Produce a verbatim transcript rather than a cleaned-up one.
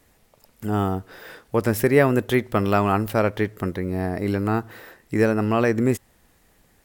ஒருத்தன் சரியாக வந்து ட்ரீட் பண்ணல, அவங்க அன்ஃபேராக ட்ரீட் பண்ணுறீங்க, இல்லைன்னா இதில் நம்மளால் எதுவுமே